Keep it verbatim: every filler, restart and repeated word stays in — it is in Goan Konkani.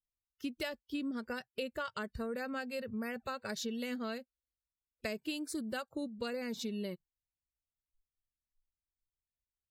कित्याक की म्हाका एका आठवड्या मागीर मेळपाक आशिल्लें हय. पॅकिंग सुद्दां खूब बरें आशिल्लें.